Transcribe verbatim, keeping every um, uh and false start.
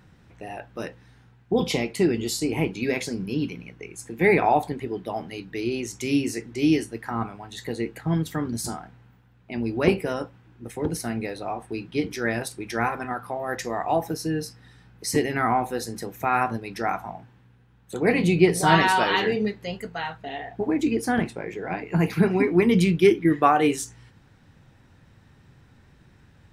like that. But we'll check too and just see, hey, do you actually need any of these? Because very often people don't need B's. D's, D is the common one just because it comes from the sun. And we wake up before the sun goes off. We get dressed. We drive in our car to our offices. We sit in our office until five, then we drive home. So where did you get sun wow, exposure? I didn't even think about that. Well, where did you get sun exposure, right? Like when, when did you get your body's